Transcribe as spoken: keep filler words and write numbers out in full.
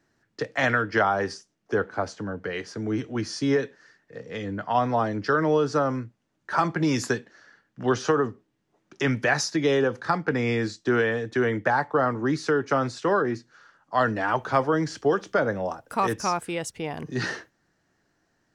to energize their customer base. And we, we see it in online journalism, companies that were sort of investigative companies doing doing background research on stories are now covering sports betting a lot. Cough, it's, cough, E S P N.